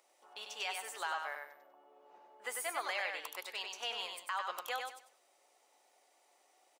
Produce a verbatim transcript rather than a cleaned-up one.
BTS's Lover. The similarity between Taemin's album Guilt